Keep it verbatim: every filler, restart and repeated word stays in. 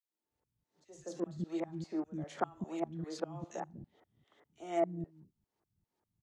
just as much as we have to with our trauma. We have to resolve that. And